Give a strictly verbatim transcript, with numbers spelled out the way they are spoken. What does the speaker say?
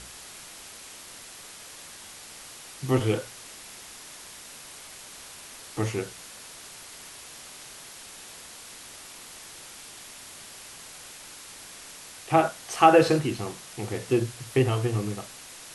不是，不是，它擦在身体上，OK，这非常非常重要。